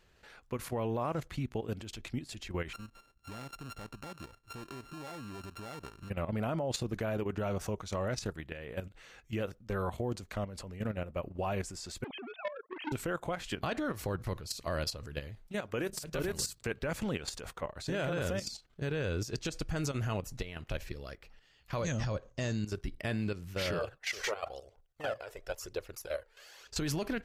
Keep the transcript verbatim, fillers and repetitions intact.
But for a lot of people in just a commute situation, yeah, it's going to start to bug you. So who are you as a driver? You know, I mean, I'm also the guy that would drive a Focus R S every day, and yet there are hordes of comments on the internet about why is this suspension hard, which is a fair question. I drive a Ford Focus R S every day. Yeah, but it's but it's definitely a stiff car. Same yeah, kind it of is. Thing. It is. It just depends on how it's damped, I feel like. How it yeah. how it ends at the end of the sure, sure, travel. Yeah. I, I think that's the difference there. So he's looking at